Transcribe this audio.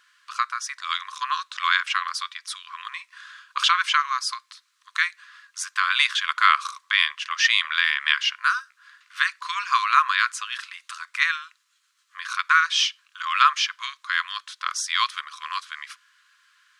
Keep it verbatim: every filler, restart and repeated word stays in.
בחד-תעשית לא היו מכונות, לא היה אפשר לעשות ייצור המוני, עכשיו אפשר לעשות, אוקיי? זה תהליך שלקח בין שלושים למאה שנה, וכל העולם היה צריך להתרגל מחדש לעולם שבו קיימות תעשיות ומכונות ומפעלים.